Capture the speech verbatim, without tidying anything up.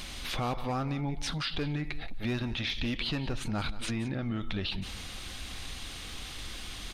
Farbwahrnehmung zuständig, während die Stäbchen das Nachtsehen ermöglichen.